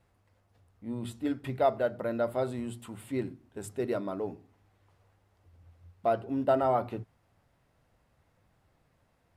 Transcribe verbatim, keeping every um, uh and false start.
you still pick up that Brenda Fassie used to fill the stadium alone. But umntana wakhe